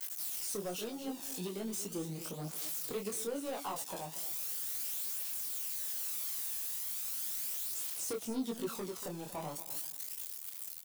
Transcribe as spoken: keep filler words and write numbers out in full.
С уважением, Елена Сидельникова. Предисловие автора. Все книги приходят ко мне пора.